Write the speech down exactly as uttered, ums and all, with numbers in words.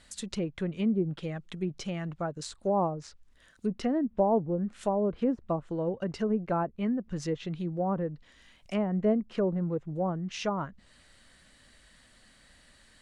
to take to an Indian camp to be tanned by the squaws. Lieutenant Baldwin followed his buffalo until he got in the position he wanted, and then killed him with one shot.